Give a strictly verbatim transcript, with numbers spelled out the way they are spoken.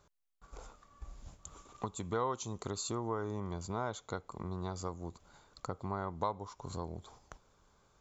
у тебя очень красивое имя знаешь как меня зовут как мою бабушку зовут